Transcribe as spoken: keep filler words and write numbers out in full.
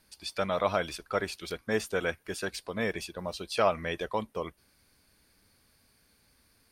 siis täna rahalised karistused meestele, kes eksponeerisid oma sotsiaalmeediakontol